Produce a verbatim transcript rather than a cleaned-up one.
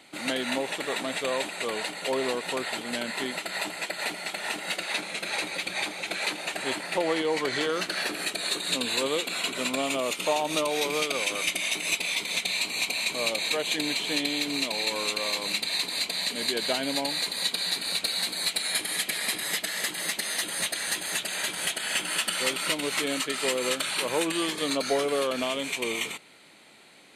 made most of it myself, so Euler, of course, is an antique. This pulley over here comes with it. You can run a sawmill with it, or a threshing machine, or um, maybe a dynamo. Those come with the antique Euler. The hoses and the boiler are not included.